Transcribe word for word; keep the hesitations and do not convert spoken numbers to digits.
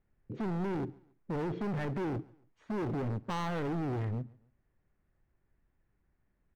净利为新台币四点八二亿元。